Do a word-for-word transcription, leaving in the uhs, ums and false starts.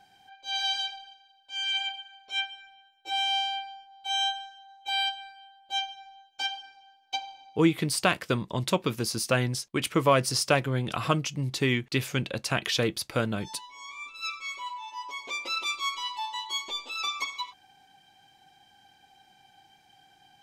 Or you can stack them on top of the sustains, which provides a staggering one hundred two different attack shapes per note.